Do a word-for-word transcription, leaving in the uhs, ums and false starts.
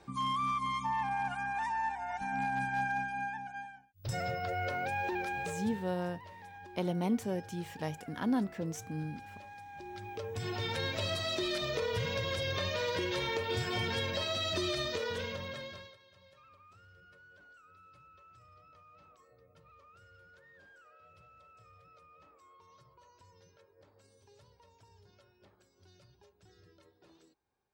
Elemente, die vielleicht in anderen Künsten